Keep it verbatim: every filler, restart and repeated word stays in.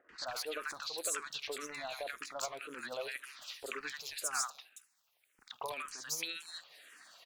zkrátil, tak jsem k tomu ta vytvořil nějaká příprava na tu neděli, protože to stát kolem sedmí.